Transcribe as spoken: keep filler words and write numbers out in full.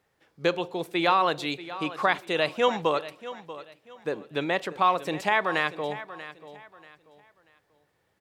biblical theology, he crafted a hymn book, the, the Metropolitan Tabernacle,